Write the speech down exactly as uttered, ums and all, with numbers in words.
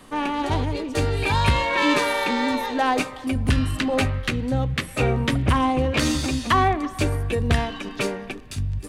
seems like you've been smoking up some iron. I resist the nitrogen.